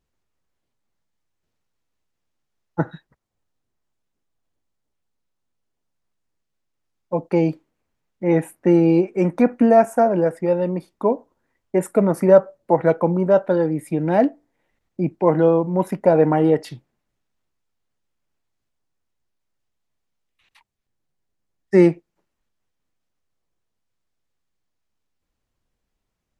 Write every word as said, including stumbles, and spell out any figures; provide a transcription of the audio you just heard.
Ok, este, ¿en qué plaza de la Ciudad de México es conocida por la comida tradicional y por la música de mariachi? Sí,